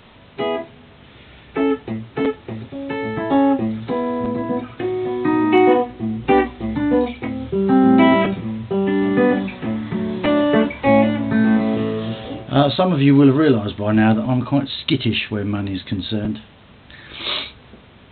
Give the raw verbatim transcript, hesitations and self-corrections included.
Uh, some of you will have realised by now that I'm quite skittish where money is concerned.